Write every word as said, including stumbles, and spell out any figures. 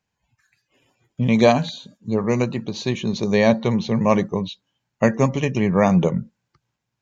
In a gas, the relative positions of the atoms or molecules are completely random.